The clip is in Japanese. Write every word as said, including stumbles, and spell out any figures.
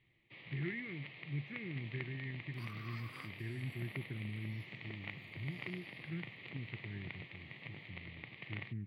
ベルリンはもちろんベルリンフィルムありますし、ベルリントリコペラもありますし、本当にクラシックの世界だと一つの中心